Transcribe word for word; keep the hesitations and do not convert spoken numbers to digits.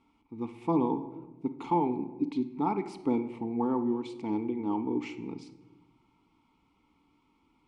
The fellow, the cone, it did not expand from where we were standing now motionless.